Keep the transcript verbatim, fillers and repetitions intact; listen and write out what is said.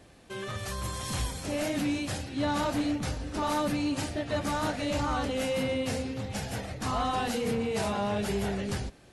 ඒවි යාවි කාවි හිතට මාගේ ආලේ ආලේ ආලේ